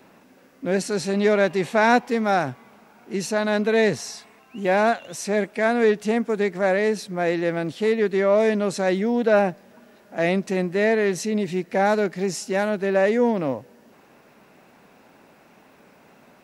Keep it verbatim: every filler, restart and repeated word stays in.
Nuestra Señora de Fátima y San Andrés. Ya cercano el tiempo de Cuaresma, el Evangelio de hoy nos ayuda a entender el significado cristiano del ayuno.